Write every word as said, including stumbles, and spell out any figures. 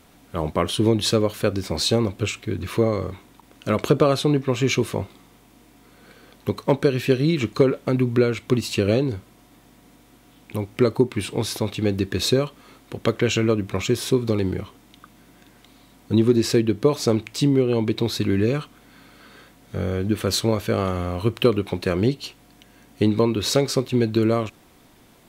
Alors on parle souvent du savoir-faire des anciens, n'empêche que des fois... Euh... Alors préparation du plancher chauffant. Donc en périphérie, je colle un doublage polystyrène, donc placo plus onze centimètres d'épaisseur, pour pas que la chaleur du plancher sauve dans les murs. Au niveau des seuils de port, c'est un petit muret en béton cellulaire, euh, de façon à faire un rupteur de pont thermique, et une bande de cinq centimètres de large.